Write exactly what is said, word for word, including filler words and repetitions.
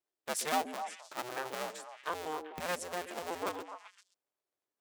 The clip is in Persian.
بسیار خوش، کاملا درست، اما پرزیدنت رو بکنم.